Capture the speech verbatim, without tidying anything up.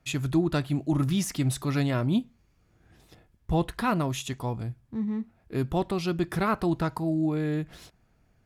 się w dół takim urwiskiem z korzeniami pod kanał ściekowy. Mhm. Po to, żeby kratą taką